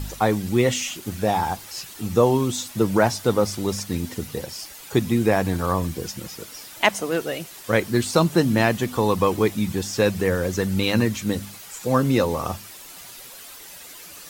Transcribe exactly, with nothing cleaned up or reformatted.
I wish that those, the rest of us listening to this, could do that in our own businesses. Absolutely. Right. There's something magical about what you just said there as a management formula